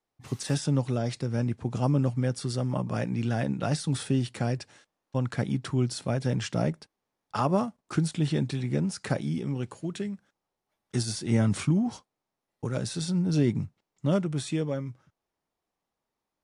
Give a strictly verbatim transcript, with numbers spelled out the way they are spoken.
Prozesse noch leichter werden, die Programme noch mehr zusammenarbeiten, die Le- Leistungsfähigkeit von K I-Tools weiterhin steigt. Aber künstliche Intelligenz, K I im Recruiting, ist es eher ein Fluch oder ist es ein Segen? Na, du bist hier beim